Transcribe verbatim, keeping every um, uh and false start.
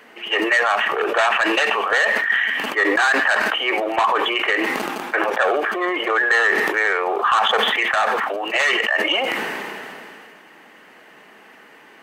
jenne gaafanne turre jennaan tartiibummaa hojiitiin nu ta'uuf ijoollee haasofsiisaa fuunee jedhanii